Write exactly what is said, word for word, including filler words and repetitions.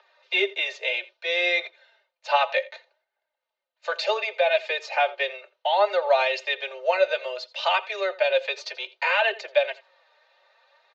It is a big topic. Fertility benefits have been on the rise. They've been one of the most popular benefits to be added to benefits.